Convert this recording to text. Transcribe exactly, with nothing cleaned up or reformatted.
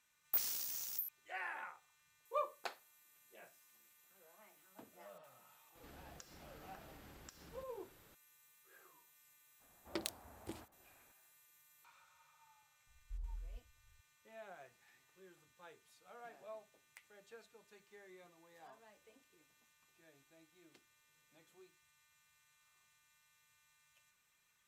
Yeah! Woo! Yes. All right, how about that? Uh, all right, all right. Woo! Great. Yeah, it clears the pipes. All right, well, Francesca will take care of you on the way out. All right, thank you. Okay, thank you. Next week.